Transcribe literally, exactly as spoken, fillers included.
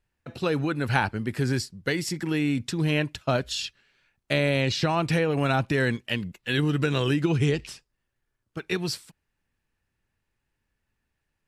play wouldn't have happened because it's basically two-hand touch, and Sean Taylor went out there and, and, and it would have been a legal hit, but it was